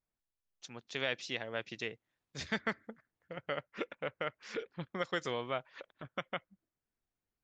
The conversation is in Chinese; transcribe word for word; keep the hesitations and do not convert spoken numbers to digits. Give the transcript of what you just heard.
什么 J Y P 还是 Y P J？那会怎么办？